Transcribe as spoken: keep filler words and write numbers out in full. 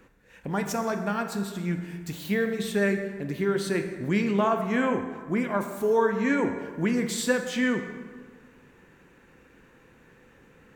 It might sound like nonsense to you to hear me say and to hear us say, we love you. We are for you. We accept you.